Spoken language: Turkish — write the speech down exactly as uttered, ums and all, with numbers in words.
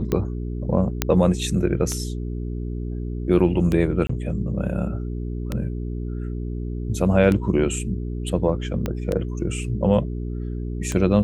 mantıklı. Ama zaman içinde biraz yoruldum diyebilirim kendime ya. Hani sen hayal kuruyorsun. Sabah akşam belki hayal kuruyorsun. Ama bir süreden